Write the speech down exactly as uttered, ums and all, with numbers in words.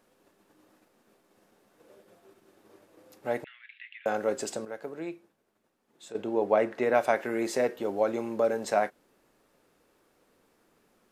Right now it will take you to Android system recovery. So do a wipe data factory reset, your volume buttons act